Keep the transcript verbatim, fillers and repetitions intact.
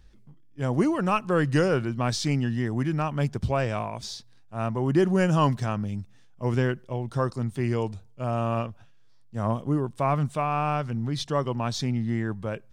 you know, we were not very good in my senior year. We did not make the playoffs, uh, but we did win homecoming over there at Old Kirkland Field. Uh, you know, we were five and five, and we struggled my senior year, but